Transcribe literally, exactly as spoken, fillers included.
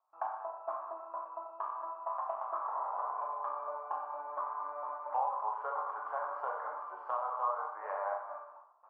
Hold for seven to ten seconds to sanitize the air.